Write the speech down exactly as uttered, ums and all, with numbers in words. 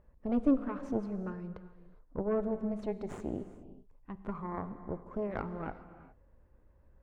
If anything crosses your mind, a word with Mister Deci at the hall will clear it all up.